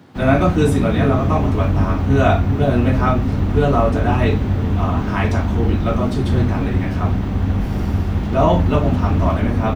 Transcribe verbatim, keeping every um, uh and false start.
ดังนั้นก็คือสิ่งเหล่านี้เราก็ต้องปฏิบัติตามเพื่อเพื่ออะไรไหมครับเพื่อเราจะได้หายจากโควิดแล้วก็ช่วยๆกันเลยนะครับแล้วแล้วผมถามต่อได้ไหมครับ